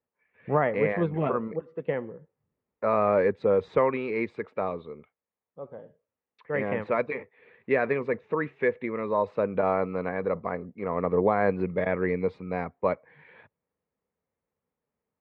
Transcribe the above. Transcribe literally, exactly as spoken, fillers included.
Right. And which was what? From, What's the camera? Uh, it's a Sony A six thousand. Okay. Great and camera. So I think, yeah, I think it was like three fifty when it was all said and done. Then I ended up buying, you know, another lens and battery and this and that. But